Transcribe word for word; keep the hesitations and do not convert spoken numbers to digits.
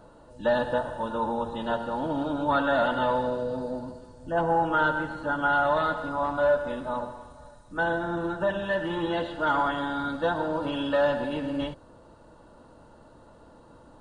لا تأخذه سنة ولا نوم له ما في السماوات وما في الأرض من ذا الذي يشفع عنده إلا بإذنه